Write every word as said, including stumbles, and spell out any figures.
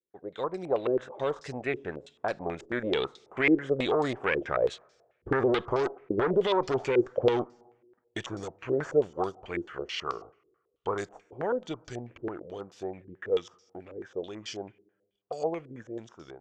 regarding the alleged harsh conditions at Moon Studios, creators of the Ori franchise. Per the report, one developer says, quote, "It's an oppressive workplace for sure, but it's hard to pinpoint one thing because, in isolation, all of these incidents